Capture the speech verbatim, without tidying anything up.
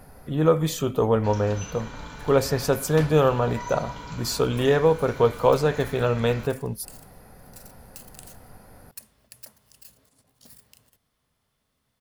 Io l'ho vissuto quel momento, quella sensazione di normalità, di sollievo per qualcosa che finalmente funziona.